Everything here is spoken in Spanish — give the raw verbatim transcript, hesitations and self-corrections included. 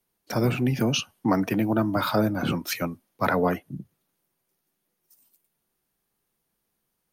Estados Unidos mantiene una embajada en Asunción, Paraguay.